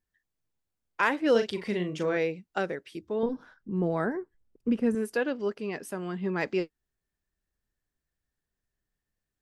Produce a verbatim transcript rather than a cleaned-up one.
I feel like you could enjoy other people more, because instead of looking at someone who might be